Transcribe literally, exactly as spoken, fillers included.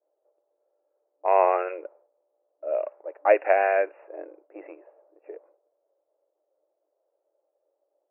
on uh, like iPads and P Cs and shit.